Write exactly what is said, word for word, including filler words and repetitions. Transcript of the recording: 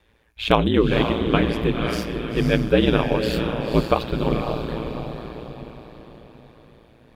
Charlie Oleg, Miles Davis et même Diana Ross repartent dans le rock.